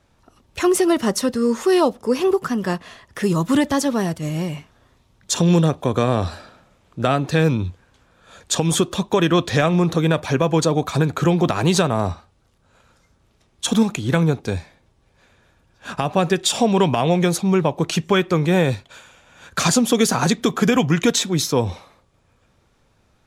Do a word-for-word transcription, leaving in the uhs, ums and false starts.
평생을 바쳐도 후회 없고 행복한가 그 여부를 따져봐야 돼. 청문학과가 나한텐 점수 턱걸이로 대학 문턱이나 밟아보자고 가는 그런 곳 아니잖아. 초등학교 일 학년 때 아빠한테 처음으로 망원경 선물 받고 기뻐했던 게 가슴속에서 아직도 그대로 물결치고 있어.